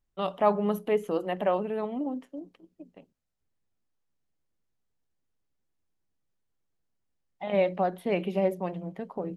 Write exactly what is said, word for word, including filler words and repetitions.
Para algumas pessoas, né? Para outras é um muito. É, pode ser, que já responde muita coisa.